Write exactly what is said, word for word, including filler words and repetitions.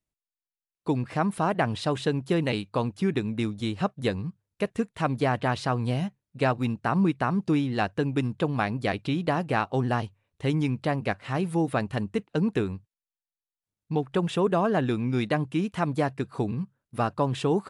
Cùng khám phá đằng sau sân chơi này còn chưa đựng điều gì hấp dẫn, cách thức tham gia ra sao nhé. Gawin tám mươi tám tuy là tân binh trong mảng giải trí đá gà online, thế nhưng trang gặt hái vô vàn thành tích ấn tượng. Một trong số đó là lượng người đăng ký tham gia cực khủng, và con số